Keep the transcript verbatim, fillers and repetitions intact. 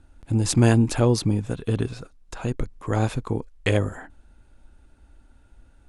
and this man tells me that it is a typographical error.